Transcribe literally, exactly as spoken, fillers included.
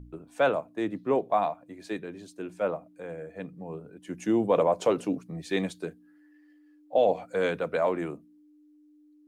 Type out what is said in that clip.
falder, det er de blå bar, I kan se, der lige så stille falder øh, hen mod tyve tyve, hvor der var tolv tusind i seneste år, øh, der blev aflivet.